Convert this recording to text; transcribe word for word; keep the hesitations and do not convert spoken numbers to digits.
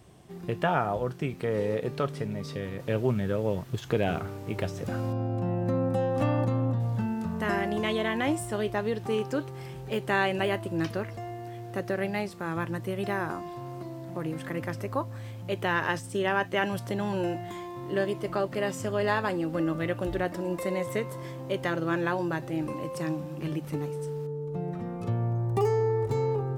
Eta hortik e, etortzen naiz egunero euskara ikastera. Eta ni Naiara naiz, hogeita bi urte ditut, eta Hendaiatik nator. Eta torri naiz ba, Barnategira hori euskara ikasteko, eta hasiera batean uste nun lo egiteko aukera zegoela, baina bueno, gero konturatu nintzen ezetz, eta orduan lagun baten etxean gelditzen naiz.